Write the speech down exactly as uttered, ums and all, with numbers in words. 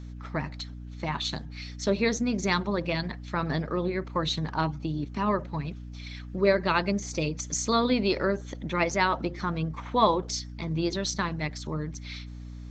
correct fashion. So here's an example again from an earlier portion of the PowerPoint where Goggins states, slowly the earth dries out, becoming, quote, and these are Steinbeck's words,